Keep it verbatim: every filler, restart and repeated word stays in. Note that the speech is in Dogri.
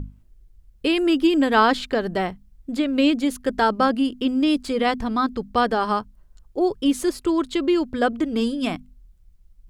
एह् मिगी नराश करदा ऐ जे में जिस कताबा गी इन्ने चिरै थमां तुप्पा दा हा, ओह् इस स्टोर च बी उपलब्ध नेईं ऐ।